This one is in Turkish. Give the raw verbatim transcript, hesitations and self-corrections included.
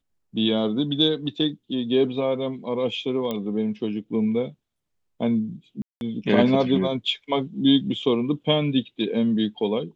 bir yerde. Bir de bir tek e, Gebze-Arem araçları vardı benim çocukluğumda. Hani Evet, hatırlıyorum. Kaynarca'dan çıkmak büyük bir sorundu. Pendik'ti en büyük olay.